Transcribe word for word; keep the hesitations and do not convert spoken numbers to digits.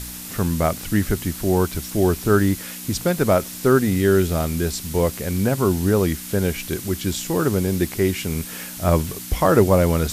from about three fifty-four to four thirty. He spent about thirty years on this book and never really finished it, which is sort of an indication of part of what I want to